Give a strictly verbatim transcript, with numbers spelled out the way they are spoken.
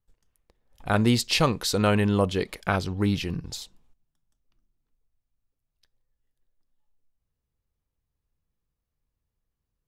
And these chunks are known in logic as regions.